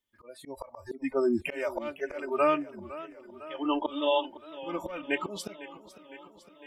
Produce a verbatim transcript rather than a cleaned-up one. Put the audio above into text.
Colegio Farmacéutico de Vizcaya. Juan, ¿qué tal, Egunon? Egunon, Bueno, Juan, me consta, me consta, me consta.